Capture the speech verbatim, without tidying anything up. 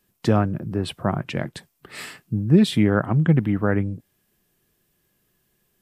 done this project. This year, I'm going to be writing